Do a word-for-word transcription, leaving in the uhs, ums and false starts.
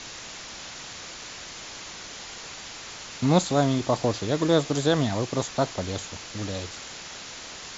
Мы с вами не похожи. Я гуляю с друзьями, а вы просто так по лесу гуляете.